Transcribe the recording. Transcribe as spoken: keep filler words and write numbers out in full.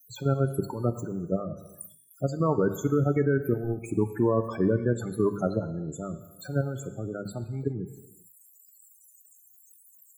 찬양을 듣거나 부릅니다. 하지만 외출을 하게 될 경우 기독교와 관련된 장소로 가지 않는 이상 찬양을 접하기란 참 힘듭니다.